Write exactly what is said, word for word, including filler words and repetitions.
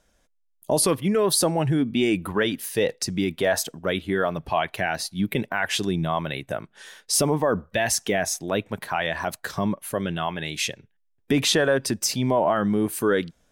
Also, if you know of someone who would be a great fit to be a guest right here on the podcast, you can actually nominate them. Some of our best guests, like Micaiah, have come from a nomination. Big shout out to Timo Armu for a